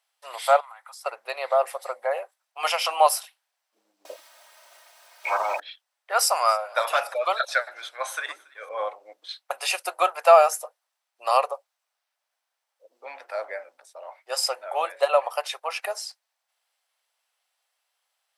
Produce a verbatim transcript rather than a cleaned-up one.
انه فعلا هيكسر الدنيا بقى الفتره الجايه، ومش عشان مصري. مرموش يا اسطى، ما طبعا الجول عشان مش مصري يا مرموش. انت شفت الجول بتاعه يا اسطى النهارده؟ الجول بتاعه جامد بصراحه يا اسطى. الجول ده لو ما خدش بوشكاس